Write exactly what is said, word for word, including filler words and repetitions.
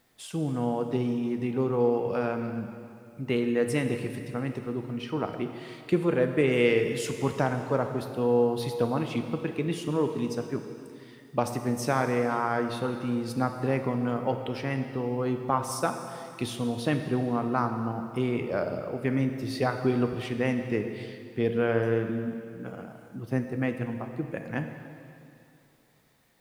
su uno dei dei loro ehm, delle aziende che effettivamente producono i cellulari, che vorrebbe supportare ancora questo sistema on a chip perché nessuno lo utilizza più. Basti pensare ai soliti Snapdragon ottocento e passa, che sono sempre uno all'anno e eh, ovviamente se ha quello precedente per eh, l'utente medio non va più bene.